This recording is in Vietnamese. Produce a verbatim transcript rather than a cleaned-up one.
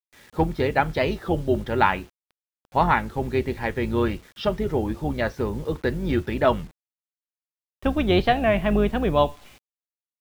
khống chế đám cháy không bùng trở lại. Hỏa hoạn không gây thiệt hại về người, song thiêu rụi khu nhà xưởng ước tính nhiều tỷ đồng. Thưa quý vị, sáng nay hai mươi tháng mười một,